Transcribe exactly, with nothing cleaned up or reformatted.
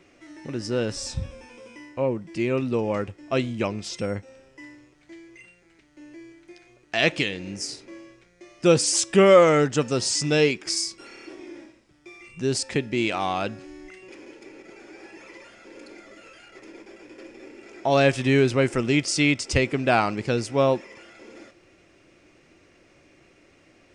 What is this? Oh, dear lord. A youngster. Ekans? The scourge of the snakes. This could be odd. All I have to do is wait for Leech Seed to take him down because, well...